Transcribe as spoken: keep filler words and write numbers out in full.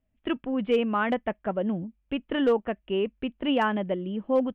ಪಿತೃಪೂಜೆ ಮಾಡತಕ್ಕವನು ಪಿತೃಲೋಕಕ್ಕೆ ಪಿತೃಯಾನದಲ್ಲಿ ಹೋಗುತ್ತಾನೆ.